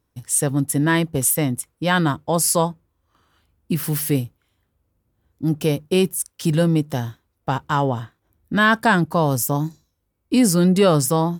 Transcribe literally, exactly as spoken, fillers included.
seventy-nine percent yana ọsọ ifufe nke eight kilometers per hour. N'aka nke ọzọ, izu ndị ọzọ